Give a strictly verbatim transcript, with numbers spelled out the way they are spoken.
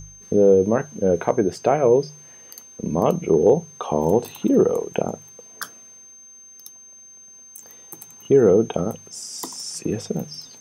the mark, uh, copy the styles module called hero dot hero dot C S S.